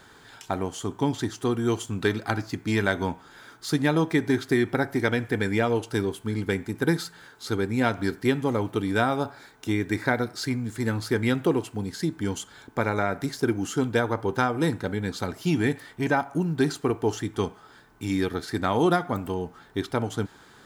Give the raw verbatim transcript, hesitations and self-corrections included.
a los consistorios del archipiélago. Señaló que desde prácticamente mediados de dos mil veintitrés se venía advirtiendo a la autoridad que dejar sin financiamiento los municipios para la distribución de agua potable en camiones aljibe era un despropósito. Y recién ahora, cuando estamos en